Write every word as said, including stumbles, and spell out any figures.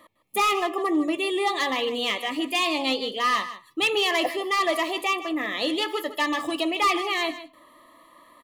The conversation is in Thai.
แจ้งแล้วก็มันไม่ได้เรื่องอะไรเนี่ยจะให้แจ้งยังไงอีกล่ะไม่มีอะไรคืบหน้าเลยจะให้แจ้งไปไหนเรียกผู้จัดการมาคุยกันไม่ได้หรือไง